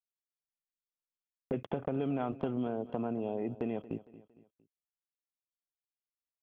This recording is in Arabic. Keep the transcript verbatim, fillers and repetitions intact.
انت كلمني عن ترم تمانية، ايه الدنيا فيه؟